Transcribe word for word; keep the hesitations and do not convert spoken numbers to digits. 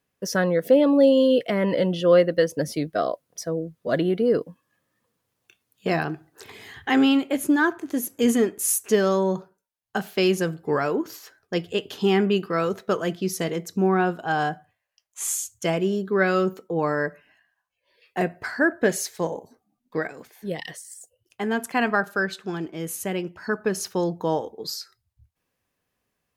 focus on your family and enjoy the business you've built. So what do you do? Yeah. I mean, it's not that this isn't still a phase of growth. Like it can be growth, but like you said, it's more of a steady growth or a purposeful growth. Yes. And that's kind of our first one, is setting purposeful goals.